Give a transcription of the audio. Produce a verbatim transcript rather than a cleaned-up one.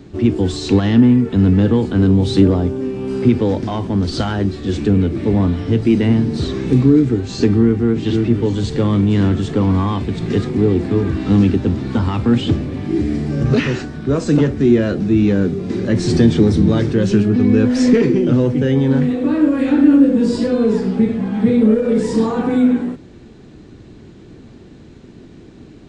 people slamming in the middle, and then we'll see like people off on the sides just doing the full-on hippie dance. The groovers. The groovers, just groovers. People just going, you know, just going off. It's it's really cool. And then we get the the hoppers. We also get the uh, the uh, existentialist black dressers with the lips, the whole thing, you know. And by the way, I know that this show is being really sloppy.